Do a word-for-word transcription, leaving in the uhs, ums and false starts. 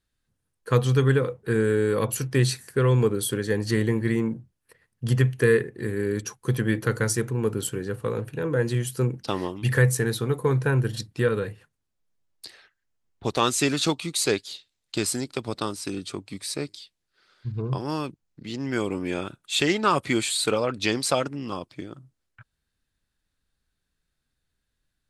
Kadroda böyle e, absürt değişiklikler olmadığı sürece, yani Jalen Green gidip de e, çok kötü bir takas yapılmadığı sürece falan filan, bence Houston Tamam. birkaç sene sonra contender, ciddi aday. Potansiyeli çok yüksek. Kesinlikle potansiyeli çok yüksek. Hı hı. Ama bilmiyorum ya. Şey ne yapıyor şu sıralar? James Harden ne yapıyor?